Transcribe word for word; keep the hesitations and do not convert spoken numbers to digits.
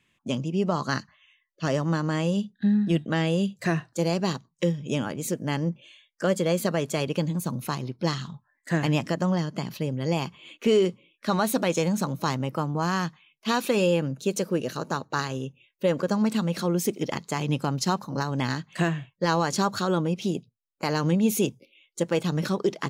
อย่างที่พี่บอกอ่ะถอยออกมาไหมหยุดไหมจะได้แบบเอออย่างน้อยที่สุดนั้นก็จะได้สบายใจด้วยกันทั้งสองฝ่ายหรือเปล่าอันเนี้ยก็ต้องแล้วแต่เฟรมแล้วแหละคือคำว่าสบายใจทั้งสองฝ่ายหมายความว่าถ้าเฟรมคิดจะคุยกับเขาต่อไปเฟรมก็ต้องไม่ทำให้เขารู้สึกอึดอัดใจในความชอบของเรานะเราอ่ะชอบเขาเราไม่ผิดแต่เราไม่มีสิทธิ์จะไปทำให้เขาอึดอัด